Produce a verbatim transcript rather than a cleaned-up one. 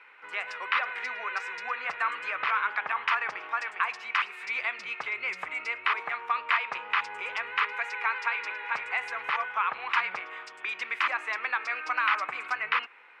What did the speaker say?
Yeah, obi am play wo na se wo ne dam de bra anka dam pare me I G P free M D K ne free ne ko yam fan kai me A M K fasi kan time me S M four pa mo high me bi di me fia se me na me nkona arabi fan